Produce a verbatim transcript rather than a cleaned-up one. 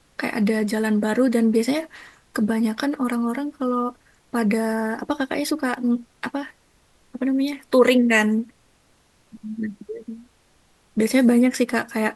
kayak ada jalan baru dan biasanya kebanyakan orang-orang kalau pada apa kakaknya suka mm, apa apa namanya touring kan. Biasanya banyak sih Kak kayak